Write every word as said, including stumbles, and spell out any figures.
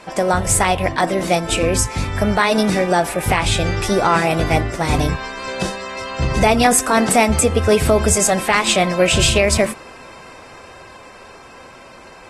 alongside her other ventures, combining her love for fashion, P R, and event planning. Danielle's content typically focuses on fashion, where she shares her